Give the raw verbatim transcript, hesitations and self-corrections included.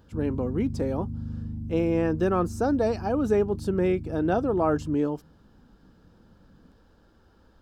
Rainbow Retail. And then on Sunday, I was able to make another large meal.